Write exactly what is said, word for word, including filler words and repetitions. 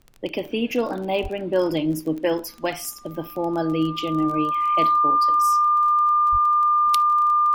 The cathedral and neighbouring buildings were built west of the former legionary headquarters.